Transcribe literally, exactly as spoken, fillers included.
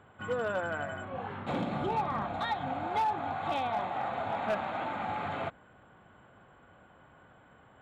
Yeah, I know you can.